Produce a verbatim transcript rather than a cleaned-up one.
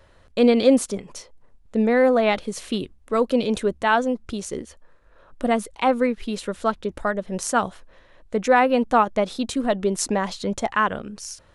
In an instant, the mirror lay at his feet, broken into a thousand pieces. But as every piece reflected part of himself, the dragon thought that he too had been smashed into atoms.